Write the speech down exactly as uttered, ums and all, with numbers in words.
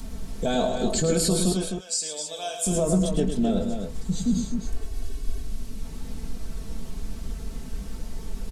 Yani köri sosu şey onlara ayaksız lazım tükettim evet.